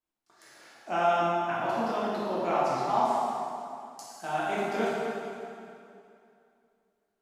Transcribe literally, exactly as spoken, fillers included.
Uh, nou, wat komt er dan met de coöperaties af? Uh, even terug